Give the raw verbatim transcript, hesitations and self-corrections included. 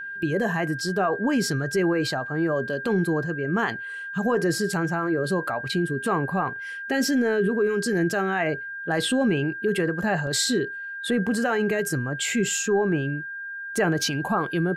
别的孩子知道为什么这位小朋友的动作特别慢，或者是常常有时候搞不清楚状况，但是呢如果用智能障碍来说明又觉得不太合适，所以不知道应该怎么去说明这样的情况，有没有